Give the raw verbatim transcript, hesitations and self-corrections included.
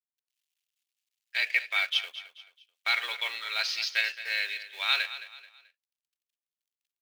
E che faccio? Parlo con l'assistente virtuale?